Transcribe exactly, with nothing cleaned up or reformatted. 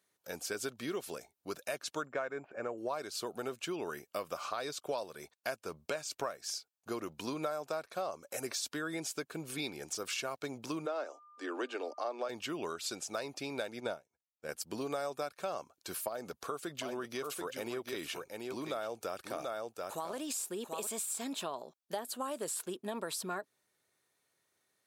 and says it beautifully with expert guidance and a wide assortment of jewelry of the highest quality at the best price. Go to Blue Nile dot com and experience the convenience of shopping Blue Nile, the original online jeweler since nineteen ninety-nine. That's Blue Nile dot com to find the perfect jewelry the gift perfect for any occasion. Blue Nile dot com. Quality sleep Quality- is essential. That's why the Sleep Number Smart